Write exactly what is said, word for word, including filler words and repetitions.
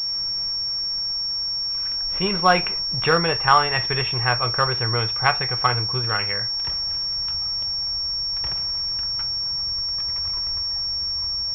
Seems like German-Italian expedition have uncovered some ruins. Perhaps I could find some clues around here.